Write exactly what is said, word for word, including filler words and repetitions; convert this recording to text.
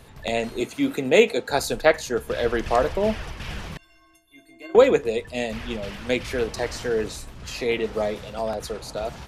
And if you can make a custom texture for every particle, you can get away with it, and you know, make sure the texture is shaded right and all that sort of stuff.